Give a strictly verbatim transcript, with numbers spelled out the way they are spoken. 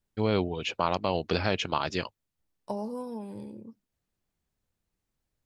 因为我去麻辣拌，我不太爱吃麻酱。哦，